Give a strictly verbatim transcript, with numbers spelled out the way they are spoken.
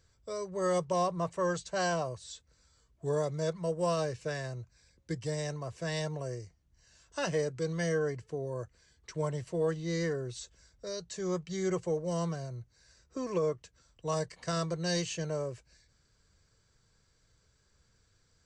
uh, where I bought my first house, where I met my wife and began my family. I had been married for twenty-four years uh, to a beautiful woman who looked like a combination of